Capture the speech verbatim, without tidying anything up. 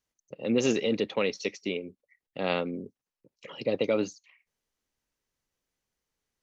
and this is into twenty sixteen. Um, like I think I was